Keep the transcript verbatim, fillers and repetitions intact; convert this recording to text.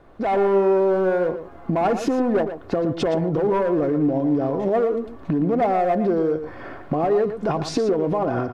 就買燒肉就撞到嗰個女網友。我原本啊諗住買一盒燒肉就翻嚟，